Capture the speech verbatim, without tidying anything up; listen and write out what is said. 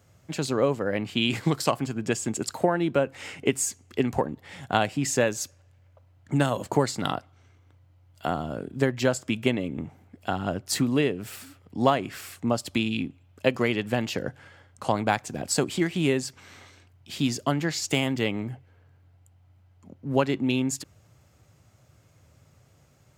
are over, and he looks off into the distance. It's corny, but it's important. Uh, he says, no, of course not. Uh, they're just beginning. Uh, to live life must be a great adventure, calling back to that. So here he is. He's understanding what it means to